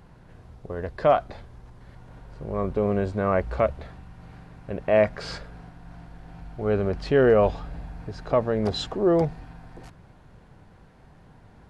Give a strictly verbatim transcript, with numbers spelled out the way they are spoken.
where to cut. So what I'm doing is now I cut an X where the material is covering the screw.